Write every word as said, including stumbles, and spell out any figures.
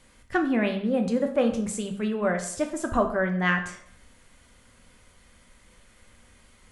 Come here, Amy, and do the fainting scene, for you are as stiff as a poker in that.